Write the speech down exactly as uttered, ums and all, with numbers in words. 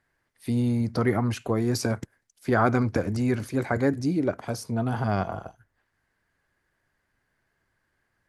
في طريقة مش كويسة، في عدم تقدير، في الحاجات دي لا، حاسس ان انا ه...